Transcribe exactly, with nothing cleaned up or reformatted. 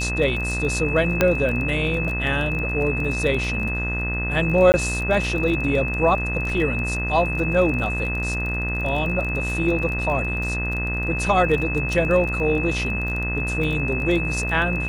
states to surrender their name and organization, and more especially the abrupt appearance of the Know-Nothings on the field of parties, retarded the general coalition between the Whigs and